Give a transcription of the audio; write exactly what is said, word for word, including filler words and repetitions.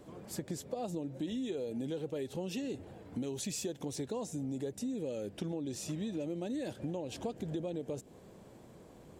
Ce qui se passe dans le pays euh, ne leur est pas étranger, mais aussi s'il y a des conséquences négatives, euh, tout le monde les subit de la même manière. Non, je crois que le débat n'est pas...